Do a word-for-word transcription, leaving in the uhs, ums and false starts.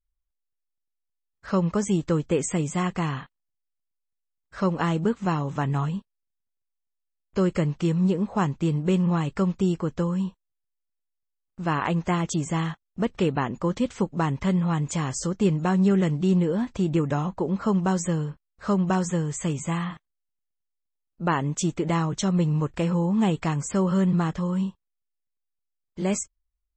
Không có gì tồi tệ xảy ra cả. Không ai bước vào và nói. Tôi cần kiếm những khoản tiền bên ngoài công ty của tôi. Và anh ta chỉ ra, bất kể bạn cố thuyết phục bản thân hoàn trả số tiền bao nhiêu lần đi nữa thì điều đó cũng không bao giờ, không bao giờ xảy ra. Bạn chỉ tự đào cho mình một cái hố ngày càng sâu hơn mà thôi. Les